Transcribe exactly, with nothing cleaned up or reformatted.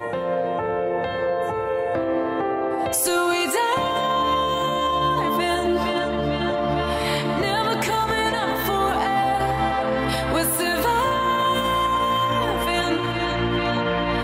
So we dive in, never coming up for air. We're surviving.